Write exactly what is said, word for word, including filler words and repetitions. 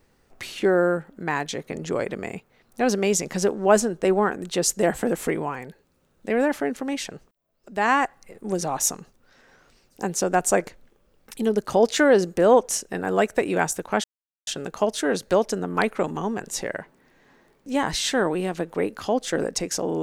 pure magic and joy to me. That was amazing because it wasn't, they weren't just there for the free wine. They were there for information. That was awesome. And so that's like, you know, the culture is built, and I like that you asked the question, the culture is built in the micro moments here. Yeah, sure, we have a great culture that takes a